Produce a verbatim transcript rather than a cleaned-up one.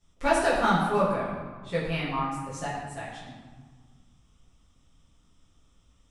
Presto con fuoco, Chopin marks the second section.